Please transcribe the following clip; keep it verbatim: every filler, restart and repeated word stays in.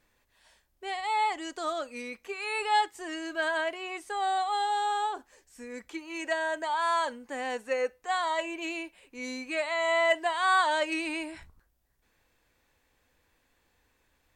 メールと息が詰まりそう、好きだなんて絶対に言えない。